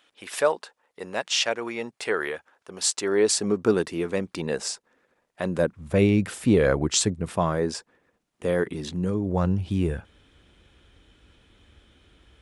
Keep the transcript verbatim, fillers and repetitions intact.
He felt in that shadowy interior the mysterious immobility of emptiness, and that vague fear which signifies, there is no one here.